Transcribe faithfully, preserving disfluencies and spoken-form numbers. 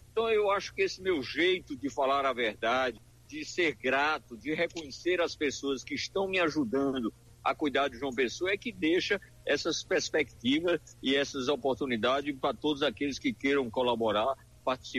Então eu acho que esse meu jeito de falar a verdade, de ser grato, de reconhecer as pessoas que estão me ajudando a cuidar de João Pessoa é que deixa essas perspectivas e essas oportunidades para todos aqueles que queiram colaborar, participar.